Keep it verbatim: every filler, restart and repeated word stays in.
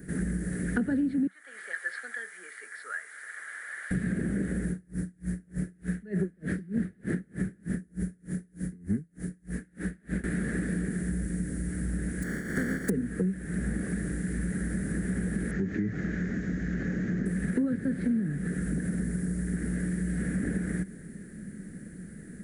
Aparentemente tem certas fantasias sexuais. Vai voltar comigo? Uhum. Você não foi? O quê? O assassinato.